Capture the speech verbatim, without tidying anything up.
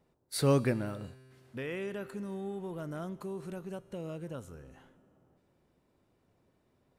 そうかな。米楽の応募が難攻不落だったわけだぜ。